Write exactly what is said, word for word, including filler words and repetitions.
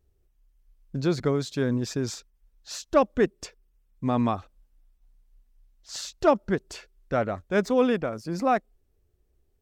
He just goes to her and he says, "Stop it, Mama. Stop it, Dada." That's all he does. He's like,